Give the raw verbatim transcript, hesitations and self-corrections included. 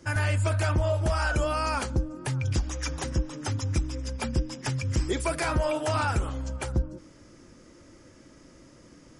Ifa kama bwalwa, ifa kama bwalwa.